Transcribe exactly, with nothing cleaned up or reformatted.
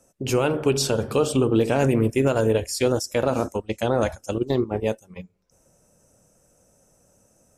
Joan Puigcercós l'obligà a dimitir de la direcció d'Esquerra Republicana de Catalunya immediatament.